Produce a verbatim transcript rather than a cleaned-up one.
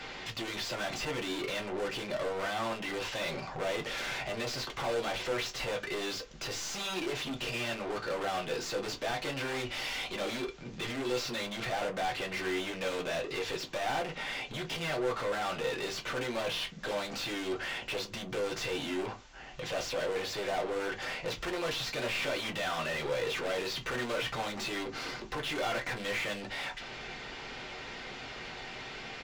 doing some activity and working around your thing, right? And this is probably my first tip, is to see if you can work around it. So this back injury, you know, you if you're listening, you've had a back injury, you know that if it's bad, you can't work around it. It's pretty much going to just debilitate you, if that's the right way to say that word. It's pretty much just going to shut you down anyways, right? It's pretty much going to put you out of commission.